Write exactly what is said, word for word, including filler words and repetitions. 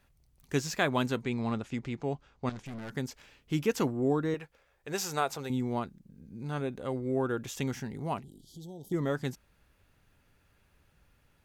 because this guy winds up being one of the few people, one of the few Americans, he gets awarded, and this is not something you want, not an award or distinguishment you want. He's one of the few Americans